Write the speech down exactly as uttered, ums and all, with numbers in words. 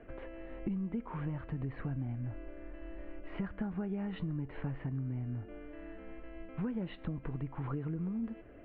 une découverte de soi-même. Certains voyages nous mettent face à nous-mêmes. Voyage-t-on pour découvrir le monde